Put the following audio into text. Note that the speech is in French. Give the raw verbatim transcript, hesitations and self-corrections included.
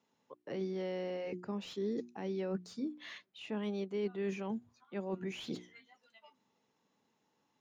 Et Kanchi Aoki sur une idée de Jun Urobuchi.